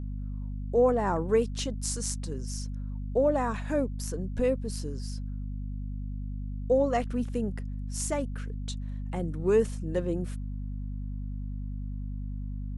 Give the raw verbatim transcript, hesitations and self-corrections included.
all our wretched sisters, all our hopes and purposes, all that we think sacred and worth living for.